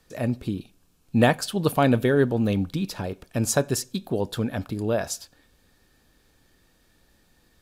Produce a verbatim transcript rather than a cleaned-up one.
N P. Next, we'll define a variable named dtype and set this equal to an empty list.